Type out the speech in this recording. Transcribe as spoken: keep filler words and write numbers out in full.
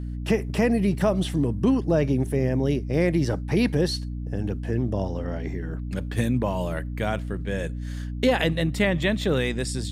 K- Kennedy comes from a bootlegging family, and he's a papist and a pinballer, I hear. A pinballer, God forbid. Yeah, and, and tangentially, this is